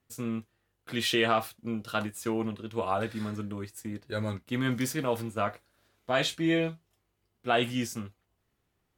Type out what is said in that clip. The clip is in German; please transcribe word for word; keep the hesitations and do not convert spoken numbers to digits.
klischeehaften Traditionen und Rituale, die man so durchzieht. Ja, Mann. Geh mir ein bisschen auf den Sack. Beispiel, Bleigießen.